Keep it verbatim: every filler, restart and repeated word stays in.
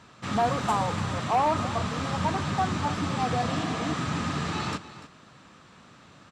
baru tahu oh seperti ini. Karena kita harus menyadari